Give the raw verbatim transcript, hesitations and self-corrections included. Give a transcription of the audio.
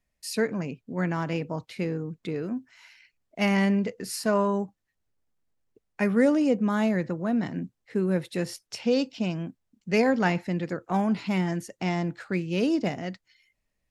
certainly were not able to do. And so I really admire the women who have just taken their life into their own hands and created